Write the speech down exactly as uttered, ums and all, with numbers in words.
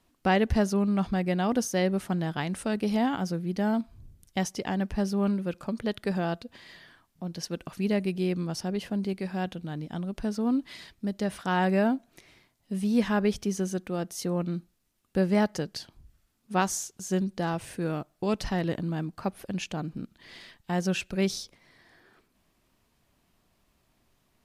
Beide Personen nochmal genau dasselbe von der Reihenfolge her, also wieder erst die eine Person wird komplett gehört und es wird auch wiedergegeben, was habe ich von dir gehört, und dann die andere Person mit der Frage, wie habe ich diese Situation bewertet? Was sind da für Urteile in meinem Kopf entstanden? Also sprich,